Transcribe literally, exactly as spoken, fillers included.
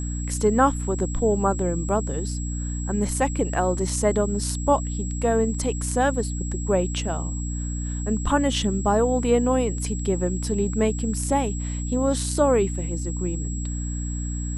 Enough were the poor mother and brothers, and the second eldest said on the spot he'd go and take service with the Grey Churl, and punish him by all the annoyance he'd give him till he'd make him say he was sorry for his agreement.